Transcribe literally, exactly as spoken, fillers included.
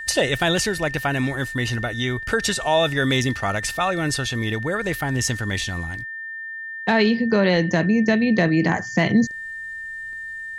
Today, if my listeners would like to find out more information about you, purchase all of your amazing products, follow you on social media, where would they find this information online? Uh, you could go to w w w dot sentence